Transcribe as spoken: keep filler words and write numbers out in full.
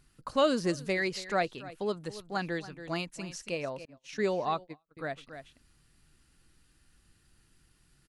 close is very striking, full of the splendors of glancing scales, shrill octave progression.